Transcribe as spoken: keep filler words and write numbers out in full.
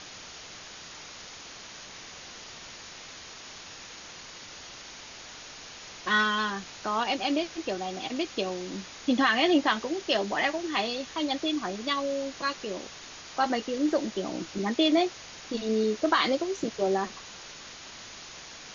À, có em em biết cái kiểu này này, em biết kiểu thỉnh thoảng ấy, thỉnh thoảng cũng kiểu bọn em cũng hay hay nhắn tin hỏi nhau qua kiểu qua mấy cái ứng dụng kiểu nhắn tin ấy, thì các bạn ấy cũng chỉ kiểu là